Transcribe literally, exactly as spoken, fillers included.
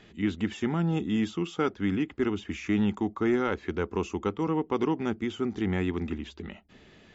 Из Гефсимании Иисуса отвели к первосвященнику Каиафе, допрос у которого подробно описан тремя евангелистами.